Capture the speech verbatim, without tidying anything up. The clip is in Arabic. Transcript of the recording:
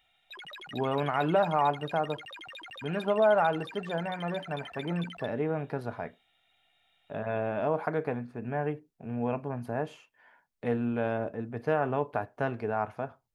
ونعلقها على البتاع ده. بالنسبة بقى على الاستيدج هنعمل ايه، احنا محتاجين تقريبا كذا حاجة. آه، أول حاجة كانت في دماغي ورب ما انساهاش، ال- البتاع اللي هو بتاع التلج ده، عارفاه؟